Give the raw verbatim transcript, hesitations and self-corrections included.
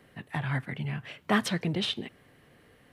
at, at Harvard, you know. That's our conditioning.